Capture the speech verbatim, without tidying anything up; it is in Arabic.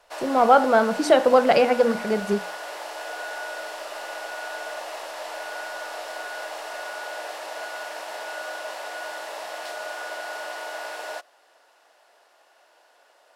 قاعدين مع بعض، ما مفيش اعتبار لاي حاجه من الحاجات دي.